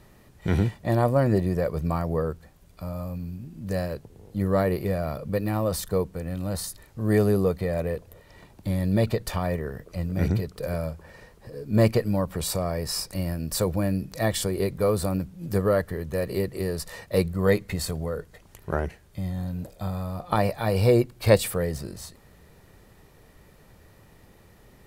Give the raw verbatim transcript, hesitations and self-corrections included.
Mm-hmm. And I've learned to do that with my work, um, that you write it, yeah, but now let's scope it and let's really look at it and make it tighter and make mm-hmm. it uh, make it more precise. And so when actually it goes on the, the record that it is a great piece of work. Right. And uh, I, I hate catchphrases.